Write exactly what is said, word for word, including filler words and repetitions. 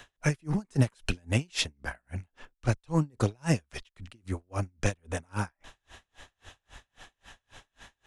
If you want an explanation, Baron, Platon Nikolaevich could give you one better than I.